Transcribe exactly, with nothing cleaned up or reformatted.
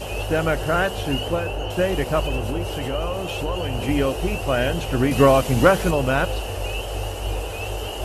Democrats who fled the state a couple of weeks ago, slowing G O P plans to redraw congressional maps